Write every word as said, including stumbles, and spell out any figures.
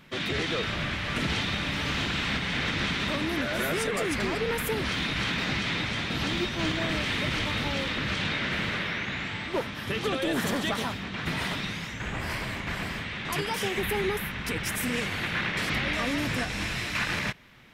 敵のエースを撃破。ありがとうございます。撃墜。ありがとう。